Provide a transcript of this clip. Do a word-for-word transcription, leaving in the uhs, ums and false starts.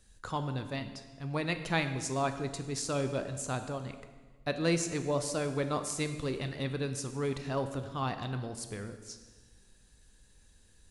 common event, and when it came was likely to be sober and sardonic. At least it was so when not simply an evidence of rude health and high animal spirits.